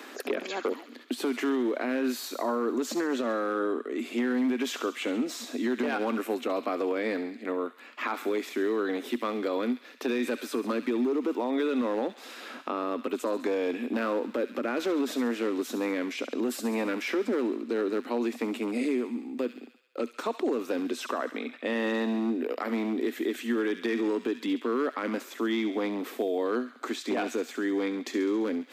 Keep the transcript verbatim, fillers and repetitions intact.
It's a gift. For, so, Drew, as our listeners are hearing the descriptions, you're doing yeah. a wonderful job, by the way, and you know we're halfway through. We're going to keep on going. Today's episode might be a little bit longer than normal, uh, but it's all good. Now, but but as our listeners are listening, I'm sh- listening in. I'm sure they're they're they're probably thinking, hey, but a couple of them describe me. And I mean, if, if you were to dig a little bit deeper, I'm a three wing four. Christina's yeah. a three wing two. And